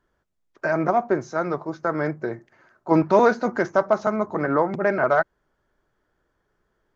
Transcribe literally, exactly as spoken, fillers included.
Andaba pensando justamente, con todo esto que está pasando con el hombre naranja,